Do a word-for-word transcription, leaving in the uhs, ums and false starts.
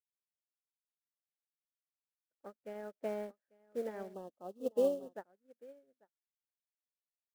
OK, OK. Khi nào mà có dịp ấy gặp